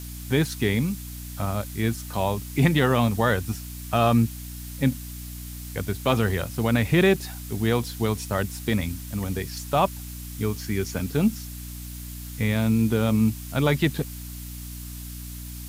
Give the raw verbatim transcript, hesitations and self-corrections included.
this game uh, is called In Your Own Words. Um, and got this buzzer here. So when I hit it, the wheels will start spinning. And when they stop, you'll see a sentence. And um, I'd like you to